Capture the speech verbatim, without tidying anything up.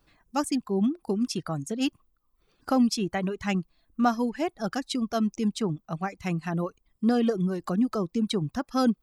Vaccine cúm cũng chỉ còn rất ít. Không chỉ tại nội thành, mà hầu hết ở các trung tâm tiêm chủng ở ngoại thành Hà Nội, nơi lượng người có nhu cầu tiêm chủng thấp hơn